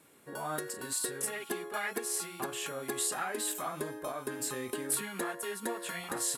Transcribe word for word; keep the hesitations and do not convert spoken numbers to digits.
want is to take you by the sea. I'll show you sights from above and take you to my dismal dreams.